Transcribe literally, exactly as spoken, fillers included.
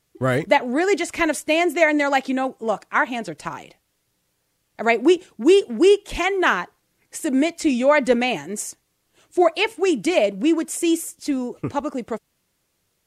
right, that really just kind of stands there and they're like, you know, look, our hands are tied. All right. We we we cannot submit to your demands, for if we did, we would cease to publicly profess